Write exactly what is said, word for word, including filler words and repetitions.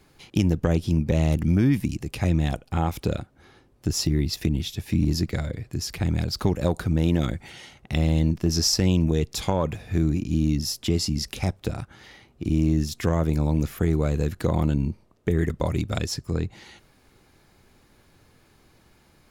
In the Breaking Bad movie that came out after the series finished a few years ago, this came out, it's called El Camino, and there's a scene where Todd, who is Jesse's captor, is driving along the freeway. They've gone and buried a body, basically.